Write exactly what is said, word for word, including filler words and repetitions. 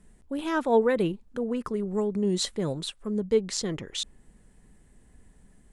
We have already the weekly world news films from the big centers.